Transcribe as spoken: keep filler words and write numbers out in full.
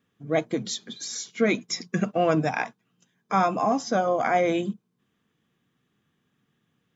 record straight on that. Um, also, I